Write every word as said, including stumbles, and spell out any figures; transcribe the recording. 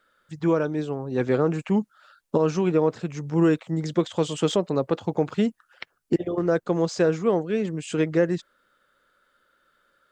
vidéo à la maison. Il y avait rien du tout. Un jour, il est rentré du boulot avec une Xbox trois cent soixante, on n'a pas trop compris. Et on a commencé à jouer. En vrai, je me suis régalé.